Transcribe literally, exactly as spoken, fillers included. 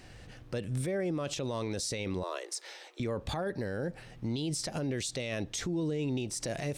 but very much along the same lines. Your partner needs to understand tooling, needs to